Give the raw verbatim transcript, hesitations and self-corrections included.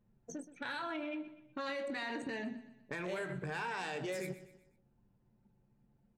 This is Hallie. Hi, it's Madison. And we're back. Yes.